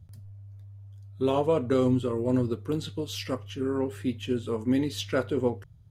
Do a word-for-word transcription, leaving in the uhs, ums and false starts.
Lava domes are one of the principal structural features of many stratovolcanic